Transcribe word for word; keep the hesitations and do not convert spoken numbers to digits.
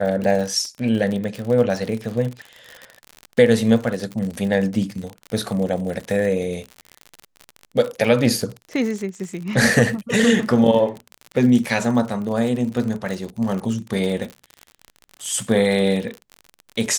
las, el anime que fue o la serie que fue, pero sí me parece como un final digno, pues como la muerte de... Bueno, ¿te lo has visto? Sí, sí, sí, sí, sí. Como, pues mi casa matando a Eren, pues me pareció como algo súper, súper